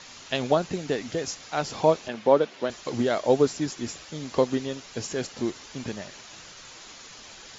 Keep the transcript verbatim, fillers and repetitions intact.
And one thing that gets us hot and bothered when we are overseas is inconvenient access to internet.